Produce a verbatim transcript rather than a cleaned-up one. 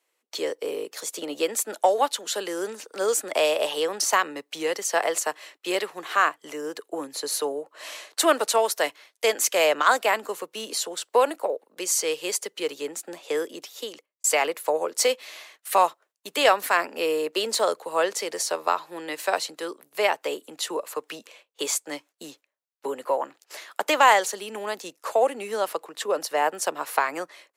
Christine Jensen overtog så ledelsen af haven sammen med Birte, så altså Birte, hun har ledet Odense Zoo. Turen på torsdag, den skal meget gerne gå forbi Zoos bondegård, hvis heste Birte Jensen havde et helt særligt forhold til, for i det omfang bentøjet kunne holde til det, så var hun før sin død hver dag en tur forbi hestene i bondegården. Og det var altså lige nogle af de korte nyheder fra kulturens verden, som har fanget